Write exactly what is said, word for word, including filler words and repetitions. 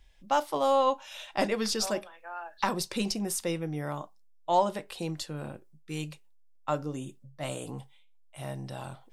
Buffalo. And it was just oh like, my gosh. I was painting this Fava mural. All of it came to a big, ugly bang. And uh,